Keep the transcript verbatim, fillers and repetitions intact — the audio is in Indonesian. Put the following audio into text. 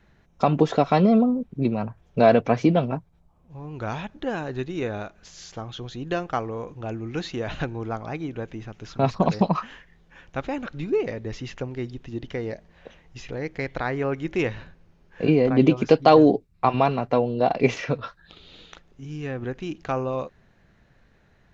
Kampus kakaknya emang gimana? Nggak ada prasidang kah? Oh, nggak ada. Jadi ya s- langsung sidang. Kalau nggak lulus ya ngulang lagi berarti satu semester ya. Tapi enak juga ya ada sistem kayak gitu. Jadi kayak istilahnya kayak trial gitu ya. Iya, jadi Trial kita tahu sidang. aman atau enggak gitu. Iya, berarti kalau